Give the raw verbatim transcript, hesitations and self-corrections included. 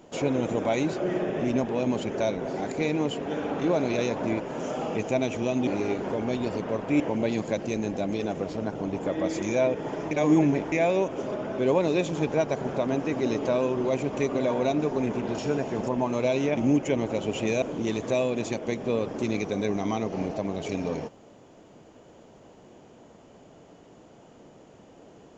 de nuestro país y no podemos estar ajenos. Y bueno, y hay actividades que están ayudando, eh, convenios deportivos, convenios que atienden también a personas con discapacidad. Era un mediado, pero bueno, de eso se trata justamente, que el Estado uruguayo esté colaborando con instituciones que en forma honoraria y mucho a nuestra sociedad, y el Estado en ese aspecto tiene que tender una mano como lo estamos haciendo hoy.